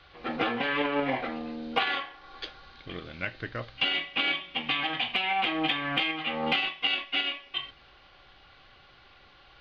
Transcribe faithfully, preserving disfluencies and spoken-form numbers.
Go to the neck pickup.